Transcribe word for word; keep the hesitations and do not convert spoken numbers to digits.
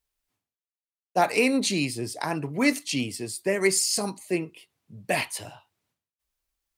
that in Jesus and with Jesus, there is something better.